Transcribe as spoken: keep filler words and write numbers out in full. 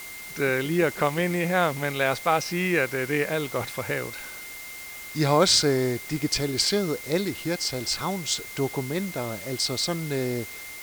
lige at komme ind i her, men lad os bare sige, at det er alt godt for havet. I har også øh, digitaliseret alle Hirtshals Havns dokumenter, altså sådan, øh,